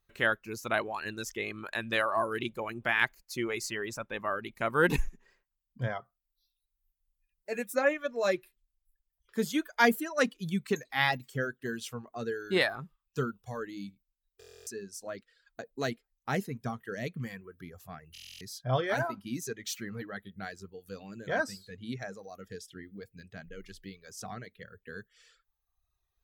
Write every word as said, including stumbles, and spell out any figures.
characters that I want in this game, and they're already going back to a series that they've already covered. Yeah. And it's not even like, because you, I feel like you can add characters from other yeah. third party places. Like, like I think Doctor Eggman would be a fine choice. Hell yeah! I think he's an extremely recognizable villain, and yes. I think that he has a lot of history with Nintendo, just being a Sonic character.